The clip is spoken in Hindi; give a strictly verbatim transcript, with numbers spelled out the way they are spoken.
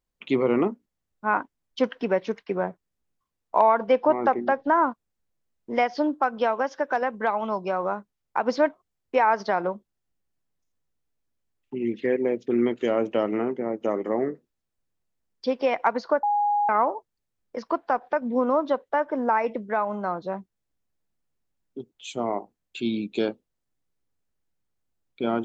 चुटकी भर है ना? हाँ, चुटकी भर, चुटकी भर। और देखो हाँ तब ठीक है। तक ना लहसुन पक गया होगा, इसका कलर ब्राउन हो गया होगा। अब इसमें प्याज डालो। ठीक है, लहसुन में प्याज डालना है, प्याज डाल रहा हूँ। ठीक है, अब इसको आओ, इसको तब तक भूनो जब तक लाइट ब्राउन ना हो जाए। अच्छा ठीक है, प्याज